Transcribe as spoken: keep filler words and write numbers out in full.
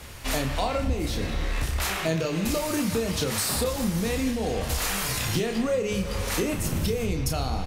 and automation, and a loaded bench of so many more. Get ready, it's game time.